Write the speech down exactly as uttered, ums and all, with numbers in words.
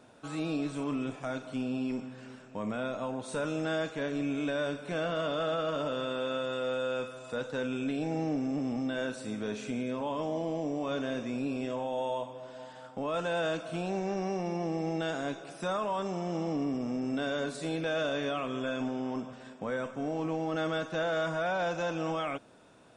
العزيز الحكيم وما أرسلناك إلا كافة للناس بشيرا ونذيرا ولكن أكثر الناس لا يعلمون ويقولون متى هذا الوعد